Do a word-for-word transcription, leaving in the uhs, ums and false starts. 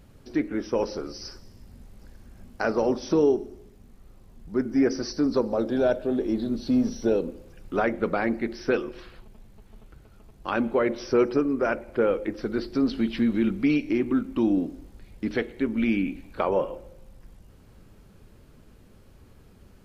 resources, as also with the assistance of multilateral agencies uh, like the bank itself, I'm quite certain that uh, it's a distance which we will be able to effectively cover.